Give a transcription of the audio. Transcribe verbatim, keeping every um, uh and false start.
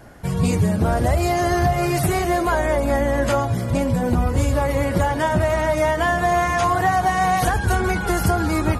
இது மலையில்லை சிறு மழையல்தோ இந்த நொடிகள் கனவே எனவே உறவே சத்தமிட்டு சொல்லிவிட்டு